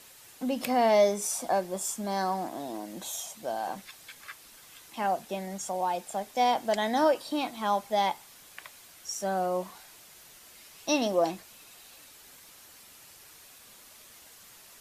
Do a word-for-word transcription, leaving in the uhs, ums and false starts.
because of the smell and the how it dims the lights like that. But I know it can't help that. So, anyway.